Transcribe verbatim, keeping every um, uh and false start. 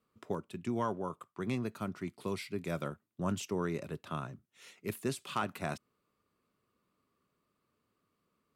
support to do our work, bringing the country closer together, one story at a time. If this podcast